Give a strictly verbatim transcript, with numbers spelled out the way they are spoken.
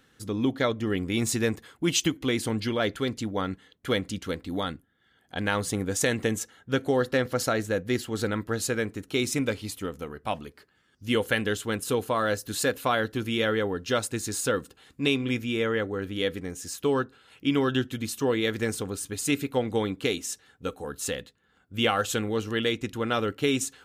the lookout during the incident, which took place on July twenty-first, twenty twenty-one. Announcing the sentence, the court emphasized that this was an unprecedented case in the history of the Republic. The offenders went so far as to set fire to the area where justice is served, namely the area where the evidence is stored, in order to destroy evidence of a specific ongoing case, the court said. The arson was related to another case